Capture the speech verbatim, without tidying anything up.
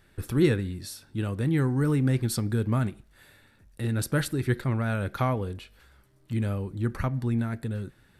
three of these, you know, then you're really making some good money. And especially if you're coming right out of college, you know, you're probably not going to